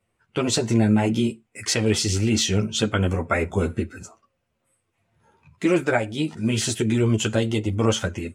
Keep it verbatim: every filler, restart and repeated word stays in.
τόνισαν την ανάγκη εξέβρεσης λύσεων σε πανευρωπαϊκό επίπεδο. Ο κ. Ντράγκη μίλησε στον κ. Μητσοτάκη για την πρόσφατη